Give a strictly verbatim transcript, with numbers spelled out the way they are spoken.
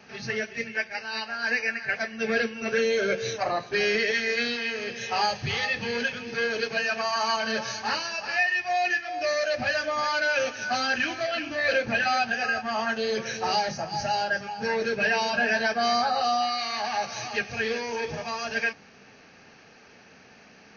വിഷയത്തിന്റെ കഥാനായകൻ കടന്നു വരുന്നത് റബ്ബേ, ആ പേര് പോലും എന്തോരു ഭയമാണ്, ആ പേര് പോലും എന്തോരു ഭയമാണ്, ആ രൂപം എന്തോരു ഭയാനകരമാണ്, ആ സംസാരം എന്തോരു ഭയാനകരമാ. എത്രയോ പ്രവാചകൻ